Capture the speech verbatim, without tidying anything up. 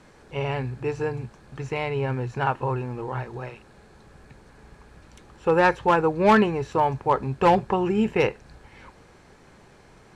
and Byzantium is not voting the right way. So that's why the warning is so important. Don't believe it.